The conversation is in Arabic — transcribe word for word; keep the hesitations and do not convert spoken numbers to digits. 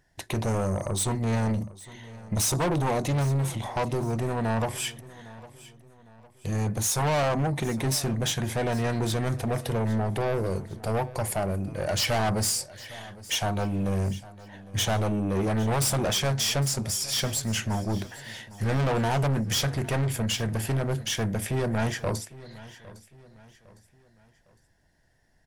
كده اظن يعني. بس برضه ادينا هنا في الحاضر وادينا ما نعرفش. آه، بس هو ممكن الجنس البشري فعلا ينجو زي ما انت ما قلت لو الموضوع توقف على الأشعة بس، مش على ال مش على ال يعني نوصل لأشعة الشمس بس الشمس مش موجودة. إنما لو انعدمت بشكل كامل فمش هيبقى فيه نبات، مش هيبقى فيه معيشة أصلا.